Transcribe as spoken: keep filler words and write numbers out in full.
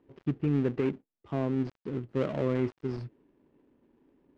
keeping the date palms of the oasis